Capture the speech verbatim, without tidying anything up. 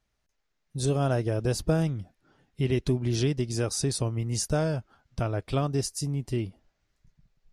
Durant la guerre d'Espagne, il est obligé d'exercer son ministère dans la clandestinité.